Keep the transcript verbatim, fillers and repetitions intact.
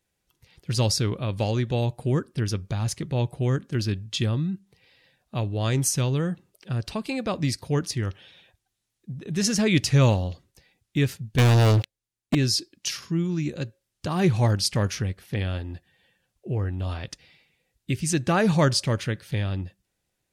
There's also a volleyball court. There's a basketball court. There's a gym, a wine cellar. Uh, talking about these courts here, this is how you tell if Bill is truly a diehard Star Trek fan or not. If he's a diehard Star Trek fan,